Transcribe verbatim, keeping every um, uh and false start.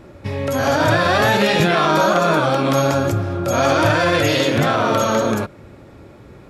Hare Ram Hare Ram.